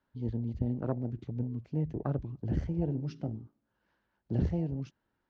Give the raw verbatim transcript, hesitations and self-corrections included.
هي غنيتين ربنا بيطلب منه ثلاثة وأربعة لخير المجتمع، لخير المجتمع.